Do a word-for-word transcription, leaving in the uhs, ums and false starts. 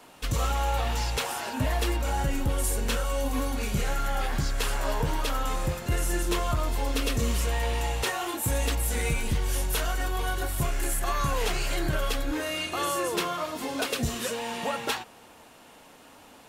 And everybody wants to know who we are. Oh no, this is more for music. Down to the T, tell them motherfuckers stop hating on me. This is more for music.